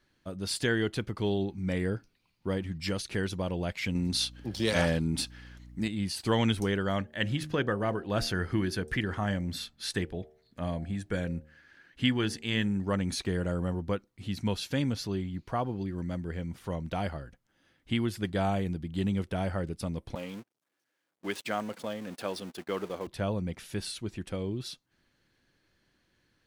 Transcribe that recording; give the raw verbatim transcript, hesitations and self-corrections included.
uh, the stereotypical mayor, right, who just cares about elections. Yeah. And he's throwing his weight around. And he's played by Robert Lesser, who is a Peter Hyams staple. Um, he's been, he was in Running Scared, I remember, but he's most famously, you probably remember him from Die Hard. He was the guy in the beginning of Die Hard that's on the plane with John McClane and tells him to go to the hotel and make fists with your toes.